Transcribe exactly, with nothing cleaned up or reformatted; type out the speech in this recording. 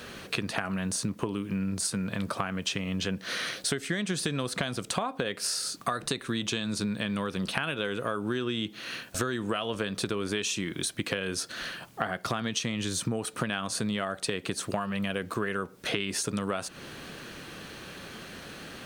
contaminants and pollutants and, and climate change. And so if you're interested in those kinds of topics, Arctic regions and, and northern Canada are really very relevant to those issues, because uh, climate change is most pronounced in the Arctic. It's warming at a greater pace than the rest